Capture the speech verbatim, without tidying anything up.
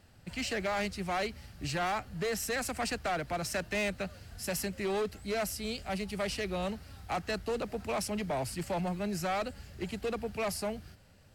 que chegar, a gente vai já descer essa faixa etária para setenta, sessenta e oito, e assim a gente vai chegando até toda a população de Balsas, de forma organizada, e que toda a população